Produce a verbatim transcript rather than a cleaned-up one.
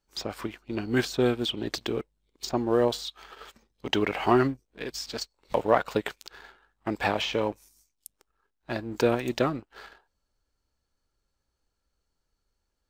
So if we, you know, move servers or need to do it somewhere else or do it at home, it's just I'll right click on PowerShell and uh, you're done.